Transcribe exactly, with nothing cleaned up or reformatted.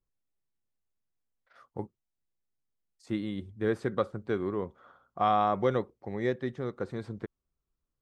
O- sí, debe ser bastante duro. Ah, bueno, como ya te he dicho en ocasiones anteriores,